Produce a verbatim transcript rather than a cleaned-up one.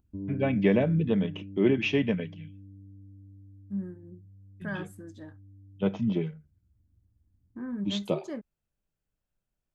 Fransızdan gelen mi demek? Öyle bir şey demek yani. Hmm, Latince. Fransızca. Latince. Hmm, Usta. Latince.